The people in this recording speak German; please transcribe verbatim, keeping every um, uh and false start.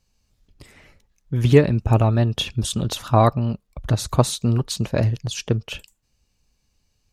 Wir im Parlament müssen uns fragen, ob das Kosten-Nutzen-Verhältnis stimmt.